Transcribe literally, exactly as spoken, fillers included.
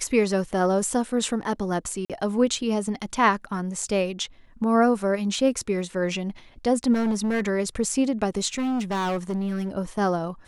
Shakespeare's Othello suffers from epilepsy, of which he has an attack on the stage. Moreover, in Shakespeare's version, Desdemona's murder is preceded by the strange vow of the kneeling Othello.